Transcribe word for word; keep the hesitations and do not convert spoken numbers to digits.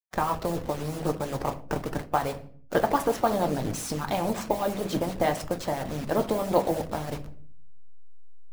un po' lungo quello proprio per poter fare la pasta sfoglia normalissima. È un foglio gigantesco, cioè rotondo o eh,